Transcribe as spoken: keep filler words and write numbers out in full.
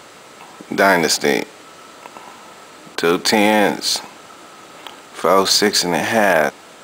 Dynasty. Two tens. Four, six and a half.